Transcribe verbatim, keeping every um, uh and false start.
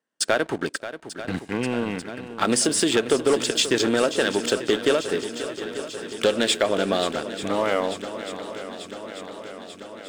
republika. Hmm. A myslím si, že to bylo před čtyřmi lety nebo před pěti lety. Do dneška ho nemáme. No jo.